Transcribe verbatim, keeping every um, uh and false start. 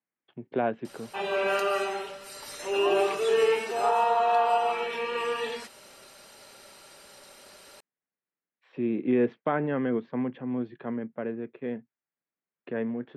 Un clásico. Sí, y de España me gusta mucha música, me parece que, que hay muchos